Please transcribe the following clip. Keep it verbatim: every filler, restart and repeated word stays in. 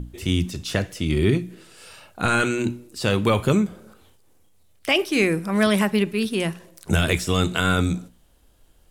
to you to chat to you. Um, so welcome. Thank you. I'm really happy to be here. No, excellent. Um,